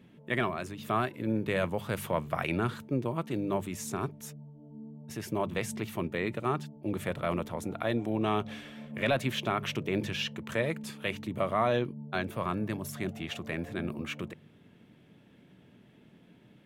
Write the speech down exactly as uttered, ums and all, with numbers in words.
Ja genau, also ich war in der Woche vor Weihnachten dort in Novi Sad. Es ist nordwestlich von Belgrad, ungefähr dreihunderttausend Einwohner, relativ stark studentisch geprägt, recht liberal. Allen voran demonstrieren die Studentinnen und Studenten.